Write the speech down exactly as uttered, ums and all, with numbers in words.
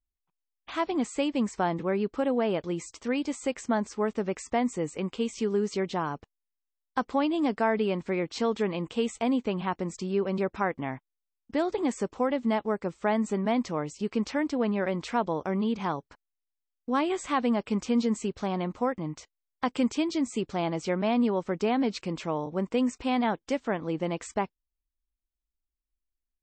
Having a savings fund where you put away at least three to six months' worth of expenses in case you lose your job. Appointing a guardian for your children in case anything happens to you and your partner. Building a supportive network of friends and mentors you can turn to when you're in trouble or need help. Why is having a contingency plan important? A contingency plan is your manual for damage control when things pan out differently than expected.